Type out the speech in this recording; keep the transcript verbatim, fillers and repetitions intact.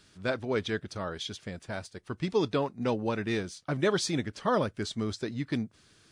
That Voyage air guitar is just fantastic. For people that don't know what it is, I've never seen a guitar like this, Moose, that you can